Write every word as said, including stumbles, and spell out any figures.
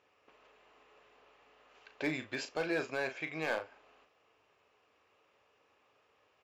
Ты бесполезная фигня!